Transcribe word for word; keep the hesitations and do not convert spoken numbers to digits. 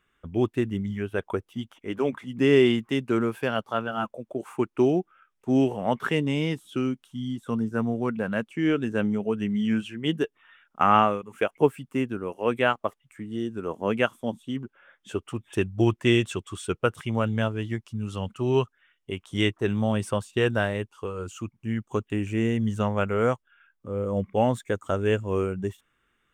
beauté des milieux aquatiques et donc l'idée a été de le faire à travers un concours photo pour entraîner ceux qui sont des amoureux de la nature, des amoureux des milieux humides à, heu, nous faire profiter de leur regard particulier, de leur regard sensible sur toute cette beauté, sur tout ce patrimoine merveilleux qui nous entoure et qui est tellement essentiel à être, heu, soutenu, protégé, mis en valeur. Heu, on pense qu'à travers, heu, des